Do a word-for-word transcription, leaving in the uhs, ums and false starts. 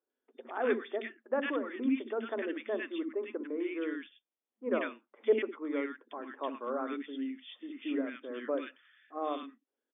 If I would, that, that's where at least it does kind of make sense. You would think the majors, you know, typically are, are tougher. Obviously, you see shootouts there, but um,